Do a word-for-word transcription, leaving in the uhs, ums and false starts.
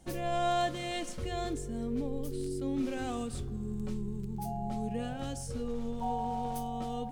Descansamos sombra oscura sobre